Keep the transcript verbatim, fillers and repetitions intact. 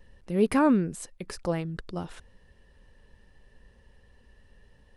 "There he comes!" exclaimed Bluff.